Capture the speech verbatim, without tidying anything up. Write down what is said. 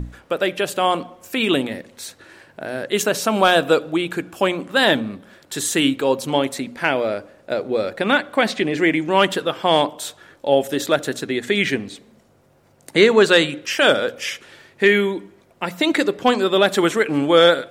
but they just aren't feeling it? Uh, is there somewhere that we could point them to see God's mighty power at work? And that question is really right at the heart of this letter to the Ephesians. Here was a church who, I think at the point that the letter was written, were